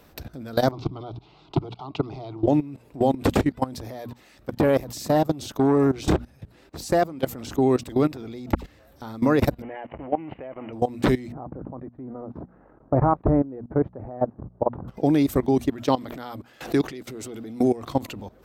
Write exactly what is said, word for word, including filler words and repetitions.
in the eleventh minute to put Antrim ahead one, one to two points ahead. But Derry had seven scores, seven different scores to go into the lead. Uh, Murray hit the net one seven to one two after twenty-three minutes. By half time they had pushed ahead, but only for goalkeeper John McNabb, the Oak Leafers would have been more comfortable.